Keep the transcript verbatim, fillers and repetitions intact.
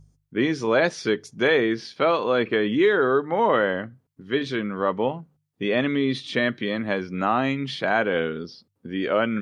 These last six days felt like a year or more. Vision rubble. The enemy's champion has nine shadows. The